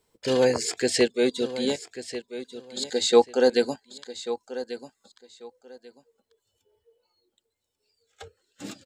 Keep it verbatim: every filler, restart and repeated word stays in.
तो गाइस इसके सिर पे भी चोटी है, इसके सिर पे भी चोटी है। इसका शौक करे देखो, इसका शौक करे देखो, इसका शौक करे देखो।